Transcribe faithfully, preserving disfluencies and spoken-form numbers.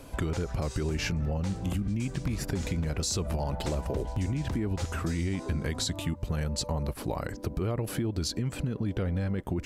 good at Population one, you need to be thinking at a savant level. You need to be able to create and execute plans on the fly. The battlefield is infinitely dynamic, which